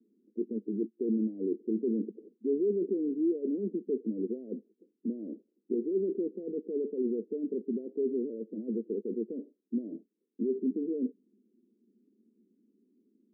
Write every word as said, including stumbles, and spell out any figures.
de conseguir terminar isso. Ele pergunta, deseja que eu envie anúncios personalizados? Não. Deseja que eu saiba a sua localização para te dar coisas relacionadas à sua localização? Não. E assim por diante.